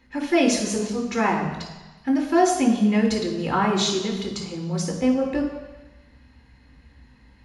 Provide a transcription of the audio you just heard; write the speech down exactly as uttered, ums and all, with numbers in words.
Her face was a little dragged, and the first thing he noted in the eyes she lifted to him was that they were blue.